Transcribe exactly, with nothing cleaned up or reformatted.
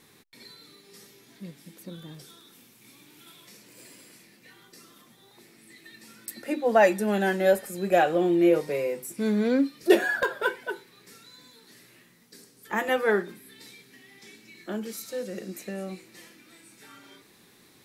Mix them down. People like doing our nails because we got long nail beds. Mm-hmm. I never understood it until